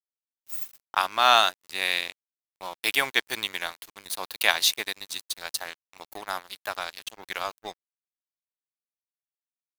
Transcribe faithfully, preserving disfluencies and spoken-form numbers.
아마 이제 뭐 백이용 대표님이랑 두 분이서 어떻게 아시게 됐는지 제가 잘 뭐 보고 나면 이따가 여쭤보기로 하고